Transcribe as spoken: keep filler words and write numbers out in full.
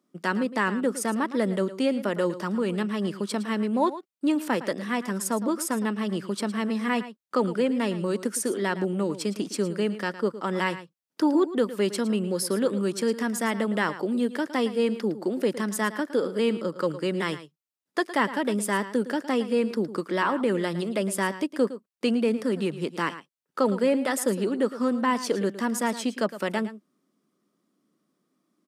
tám mươi tám được ra mắt lần đầu tiên vào đầu tháng mười năm hai nghìn không trăm hai mươi mốt, nhưng phải tận hai tháng sau bước sang năm hai nghìn không trăm hai mươi hai, cổng game này mới thực sự là bùng nổ trên thị trường game cá cược online. Thu hút được về cho mình một số lượng người chơi tham gia đông đảo cũng như các tay game thủ cũng về tham gia các tựa game ở cổng game này. Tất cả các đánh giá từ các tay game thủ cực lão đều là những đánh giá tích cực, tính đến thời điểm hiện tại. Cổng game đã sở hữu được hơn ba triệu lượt tham gia truy cập và đăng